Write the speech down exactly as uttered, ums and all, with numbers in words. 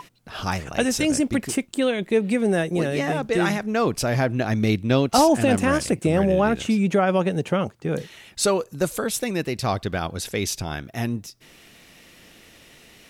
highlights. Are there things in because, particular, given that, you well, know? Yeah, they, but they, I have notes. I have I made notes. Oh, fantastic, Dan. Well, why don't you, you drive, I'll get in the trunk. Do it. So the first thing that they talked about was FaceTime. And